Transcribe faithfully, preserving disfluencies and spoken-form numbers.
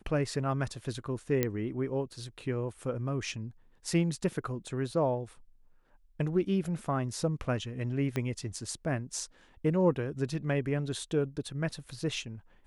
place in our metaphysical theory we ought to secure for emotion seems difficult to resolve, and we even find some pleasure in leaving it in suspense, in order that it may be understood that a metaphysician